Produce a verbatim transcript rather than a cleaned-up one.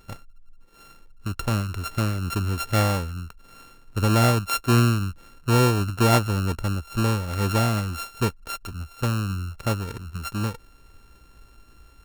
He twined his hands in his hair, and with a loud scream rolled grovelling upon the floor, his eyes fixed in the foam covering his lips.